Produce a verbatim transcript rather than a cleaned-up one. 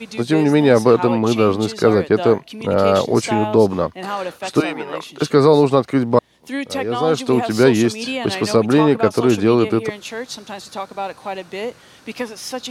Но тем не менее об этом мы должны сказать. Это а, очень удобно. Что именно? Ты сказал, нужно открыть банк. А я знаю, что у тебя есть приспособление, которое делает это.